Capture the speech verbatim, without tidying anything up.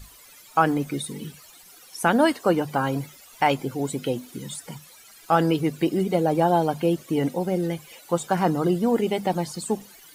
Anni kysyi. Sanoitko jotain? Äiti huusi keittiöstä. Anni hyppi yhdellä jalalla keittiön ovelle, koska hän oli juuri vetämässä suppia.